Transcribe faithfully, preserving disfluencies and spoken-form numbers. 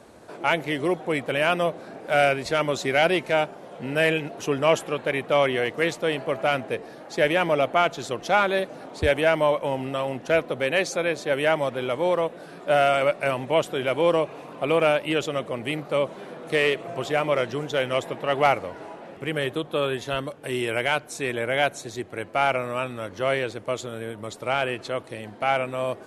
Anche il gruppo italiano eh, diciamo, si radica nel, sul nostro territorio e questo è importante. Se abbiamo la pace sociale, se abbiamo un, un certo benessere, se abbiamo del lavoro, eh, un posto di lavoro, allora io sono convinto che possiamo raggiungere il nostro traguardo. Prima di tutto diciamo, i ragazzi e le ragazze si preparano, hanno una gioia se possono dimostrare ciò che imparano